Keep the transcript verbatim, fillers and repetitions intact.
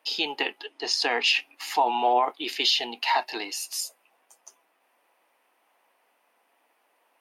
hindered the search for more efficient catalysts.